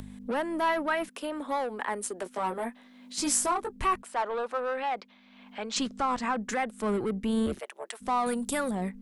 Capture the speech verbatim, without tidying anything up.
"When thy wife came home," answered the farmer, "she saw the pack saddle over her head, and she thought how dreadful it would be if it were to fall and kill her.